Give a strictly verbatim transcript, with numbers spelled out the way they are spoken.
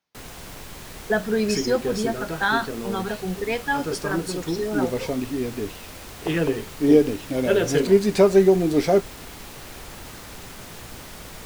La prohibició podia afectar una obra concreta o tota la producció de l'autor? Wahrscheinlich eher nicht. Eher nicht. Eher nicht. Nein, nein. Es dreht sich tatsächlich um unsere Schall